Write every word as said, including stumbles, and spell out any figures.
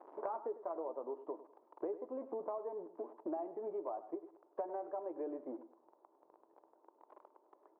कहां से स्टार्ट हुआ था दोस्तों? बेसिकली दो हज़ार उन्नीस की बात थी, कर्नाटका में एक रैली थी,